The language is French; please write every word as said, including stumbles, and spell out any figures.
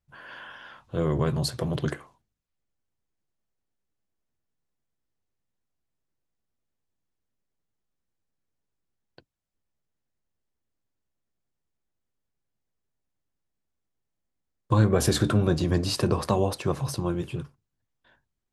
Euh, ouais, non, c'est pas mon truc. Ouais, bah c'est ce que tout le monde m'a dit. Il m'a dit si t'adores Star Wars, tu vas forcément aimer Dune.